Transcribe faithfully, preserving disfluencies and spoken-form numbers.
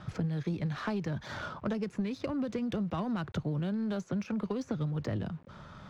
Raffinerie in Heide. Und da geht es nicht unbedingt um Baumarktdrohnen, das sind schon größere Modelle.